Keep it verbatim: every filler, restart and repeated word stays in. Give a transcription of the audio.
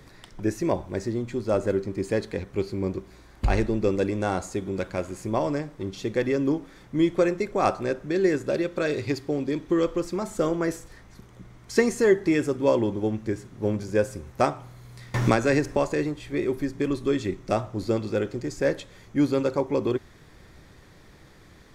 decimal. Mas se a gente usar zero vírgula oitenta e sete, que é aproximando, arredondando ali na segunda casa decimal, né? A gente chegaria no mil e quarenta e quatro, né? Beleza, daria para responder por aproximação, mas sem certeza do aluno, vamos, ter, vamos dizer assim, tá? Mas a resposta a gente eu fiz pelos dois jeitos, tá? Usando o zero vírgula oitenta e sete e usando a calculadora.